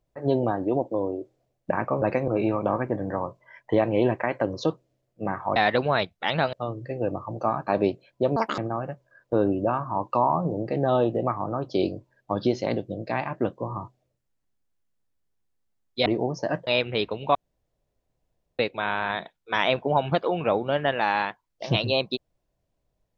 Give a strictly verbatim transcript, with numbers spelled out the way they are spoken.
Nhưng mà giữa một người đã có lại cái người yêu đó, có gia đình rồi, thì anh nghĩ là cái tần suất mà họ À đúng rồi, bản thân hơn cái người mà không có. Tại vì giống như em nói đó, người đó họ có những cái nơi để mà họ nói chuyện, họ chia sẻ được những cái áp lực của họ. Dạ. Đi uống sẽ ít. em thì cũng có việc mà mà em cũng không thích uống rượu nữa, nên là chẳng hạn như em chỉ